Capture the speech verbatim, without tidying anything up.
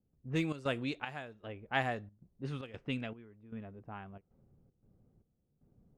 the thing was like we I had like I had this was like a thing that we were doing at the time. Like